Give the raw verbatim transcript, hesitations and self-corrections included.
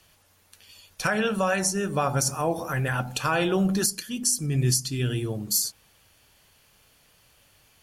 Teilweise war es auch eine Abteilung des Kriegsministeriums.